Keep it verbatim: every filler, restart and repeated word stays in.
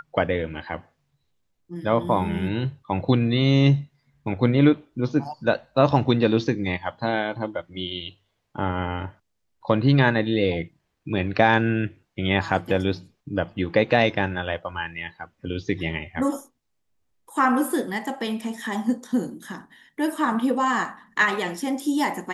กว่าเดิมอะครับอืแล้วของม ของคุณนี่ของคุณนี่รู้รู้สึกแล้วแล้วของคุณจะรู้สึกไงครับถ้าถ้าแบบมีอ่าคนที่งานอดิเรกเหมือนกันอย่างเงี้ยครับจะรู้สึกแบบอยู่ใกล้ๆกันอะไรประมาณเนี้ยครับจะรู้สึกยังไงครับรู้ความรู้สึกน่าจะเป็นคล้ายๆฮึกเหิมค่ะด้วยความที่ว่าอ่าอย่างเช่นที่อยากจะไป